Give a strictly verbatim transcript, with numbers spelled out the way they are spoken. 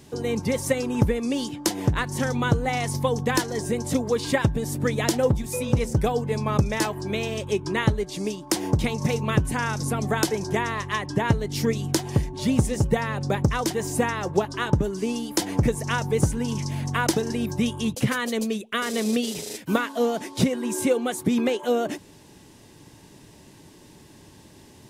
This ain't even me. I turned my last four dollars into a shopping spree. I know you see this gold in my mouth, man, acknowledge me. Can't pay my tithes, I'm robbing God, idolatry. Jesus died, but I'll decide what I believe. Cause obviously, I believe the economy honor me. My uh, Achilles heel must be made uh